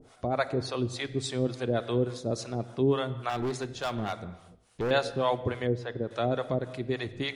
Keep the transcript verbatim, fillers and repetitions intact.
para que solicite os senhores vereadores a assinatura na lista de chamada. Peço ao primeiro secretário para que verifique